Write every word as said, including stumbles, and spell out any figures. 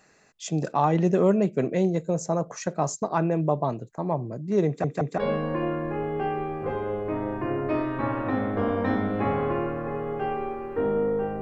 Şimdi ailede örnek veriyorum. En yakın sana kuşak aslında annen babandır, tamam mı? Diyelim ki